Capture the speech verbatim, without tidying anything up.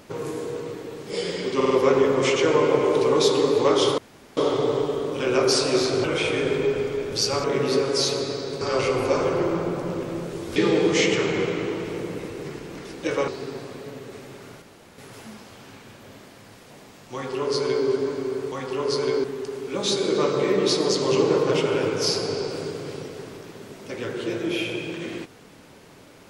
Budowanie Kościoła obok troski o własną relacje zna się w zarealizacji, w angażowaniu wielu Kościoła. Moi drodzy, moi drodzy, losy Ewangelii są złożone w nasze ręce. Tak jak kiedyś